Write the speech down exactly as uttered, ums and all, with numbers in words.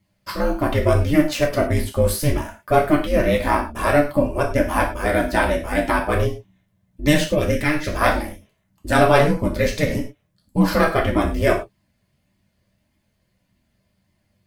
उष्णकटिबन्धीय क्षेत्रबीचको सीमा कर्कटीय रेखा भारतको मध्य भाग भएर जाने भए तापनि देशको अधिकांश भागलाई जलवायुको दृष्टिले उष्णकटिबन्धीय